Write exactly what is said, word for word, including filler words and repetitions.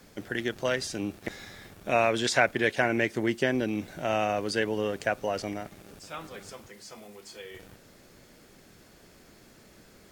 A pretty good place, and uh, I was just happy to kind of make the weekend, and uh, was able to capitalize on that. It sounds like something someone would say